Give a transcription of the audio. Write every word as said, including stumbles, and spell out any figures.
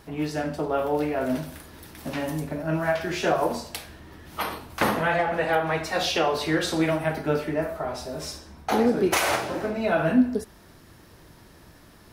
and use them to level the oven. And then you can unwrap your shelves. And I happen to have my test shelves here, so we don't have to go through that process. So open the oven.